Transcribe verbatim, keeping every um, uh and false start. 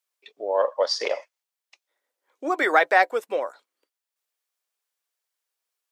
or, or sale. We'll be right back with more.